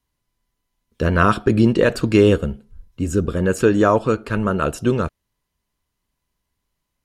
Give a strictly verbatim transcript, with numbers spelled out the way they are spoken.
Danach beginnt er zu gären. Diese Brennnesseljauche kann man als Dünger